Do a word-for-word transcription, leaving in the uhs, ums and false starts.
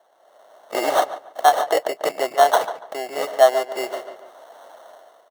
It is